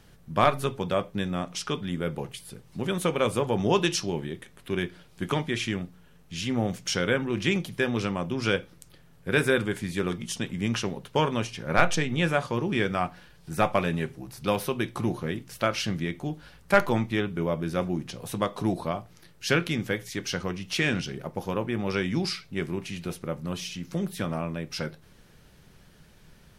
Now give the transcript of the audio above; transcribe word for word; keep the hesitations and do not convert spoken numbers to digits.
bardzo podatny na szkodliwe bodźce. Mówiąc obrazowo, młody człowiek, który wykąpie się zimą w przeręblu, dzięki temu, że ma duże rezerwy fizjologiczne i większą odporność, raczej nie zachoruje na zapalenie płuc. Dla osoby kruchej w starszym wieku ta kąpiel byłaby zabójcza. Osoba krucha wszelkie infekcje przechodzi ciężej, a po chorobie może już nie wrócić do sprawności funkcjonalnej przed